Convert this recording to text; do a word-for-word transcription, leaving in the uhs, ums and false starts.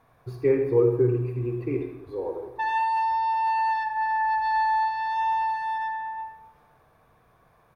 Das Geld soll für Liquidität sorgen.